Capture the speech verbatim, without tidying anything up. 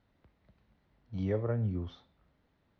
евроньюс